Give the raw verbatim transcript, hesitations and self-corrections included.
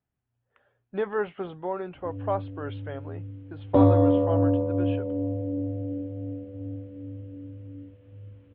Nivers was born into a prosperous family. His father was farmer to the bishop.